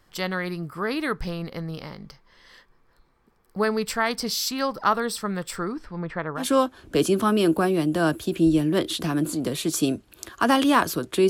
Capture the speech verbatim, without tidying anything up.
generating greater pain in the end. When we try to shield others from the truth, when we try to... 他说，北京方面官员的批评言论是他们自己的事情。澳大利亚所追